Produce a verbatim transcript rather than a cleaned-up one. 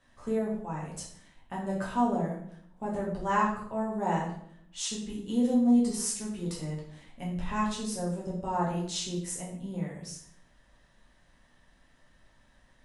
clear white, and the color, whether black or red, should be evenly distributed in patches over the body, cheeks, and ears.